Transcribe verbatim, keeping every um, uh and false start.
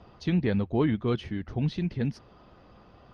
经典的国语歌曲重新填词。